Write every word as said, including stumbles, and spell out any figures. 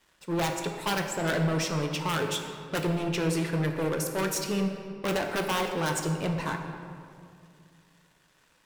to react to products that are emotionally charged, like a new jersey from your favorite sports team, or that provide lasting impact.